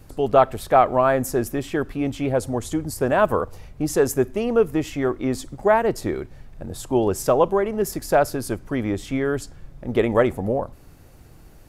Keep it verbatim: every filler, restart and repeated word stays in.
Doctor Scott Ryan says this year P and G has more students than ever. He says the theme of this year is gratitude, and the school is celebrating the successes of previous years and getting ready for more.